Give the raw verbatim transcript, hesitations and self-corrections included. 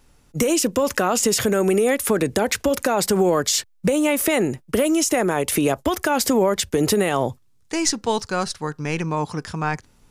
Deze podcast is genomineerd voor de Dutch Podcast Awards. Ben jij fan? Breng je stem uit via podcast awards punt n l. Deze podcast wordt mede mogelijk gemaakt